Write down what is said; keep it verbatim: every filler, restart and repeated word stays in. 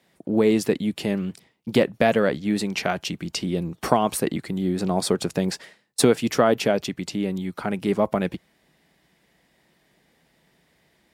ways that you can get better at using ChatGPT and prompts that you can use and all sorts of things. So if you tried ChatGPT and you kind of gave up on it